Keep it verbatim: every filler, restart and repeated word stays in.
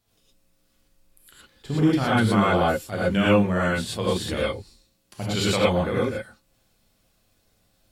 Too many times in my life, I've known where I'm supposed to go. I just don't want to go there.